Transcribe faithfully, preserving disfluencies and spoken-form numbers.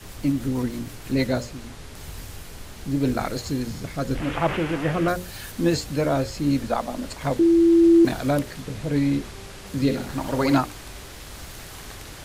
enduring legacy. ዝብላርስ ዝሓዘት መጽሓፍ ተዘርጊሓላ ምስ ደራሲ ብዛዕባ መጽሓፍ ናይ ዕላል ክብሕሪ ዜና ክነቕርቦ ኢና